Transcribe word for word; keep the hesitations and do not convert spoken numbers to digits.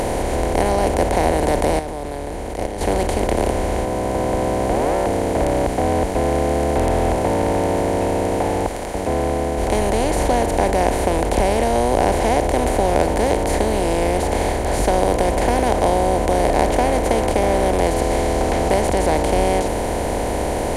And I like the pattern that they have on them. That is really cute to me. And these flats I got from Cato. I've had them for a good two years. So they're kind of old, but I try to take care of them as best as I can.